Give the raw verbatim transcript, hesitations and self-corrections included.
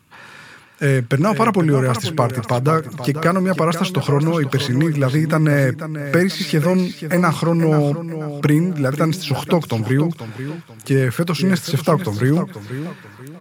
Ε, περνάω πάρα ε, πολύ ωραία στη Σπάρτη πάντα, πάντα και κάνω μια παράσταση στον χρόνο. Η περσινή δηλαδή ήταν πέρυσι σχεδόν ένα χρόνο πριν, δηλαδή ήταν στις οκτώ Οκτωβρίου και φέτος είναι στις επτά Οκτωβρίου.